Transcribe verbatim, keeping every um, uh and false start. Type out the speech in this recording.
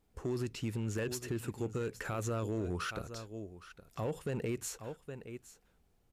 positiven Selbsthilfegruppe Casa Rojo statt. Auch wenn AIDS